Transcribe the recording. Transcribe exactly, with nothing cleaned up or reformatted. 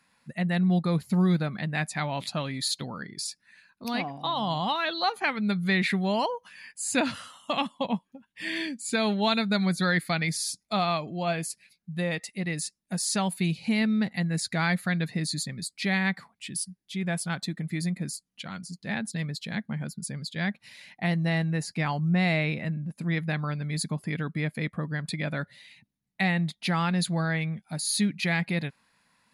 and then we'll go through them, and that's how I'll tell you stories. I'm like, oh, I love having the visual. So, so one of them was very funny, uh, was that it is a selfie, him and this guy friend of his whose name is Jack, which is, gee, that's not too confusing because John's dad's name is Jack. My husband's name is Jack. And then this gal, May, and the three of them are in the musical theater B F A program together. And John is wearing a suit jacket and